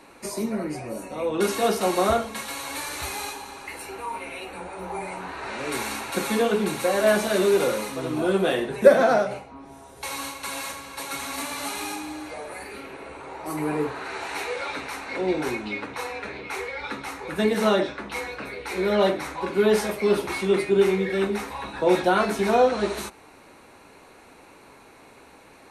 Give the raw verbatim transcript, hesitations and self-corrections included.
Scenery, bro. Oh, let's go, Salman. Katrina looking badass. Hey, look at her, like a mermaid. I'm ready. Oh. The thing is, like, you know, like the dress. Of course, she looks good at anything. But with dance, you know, like.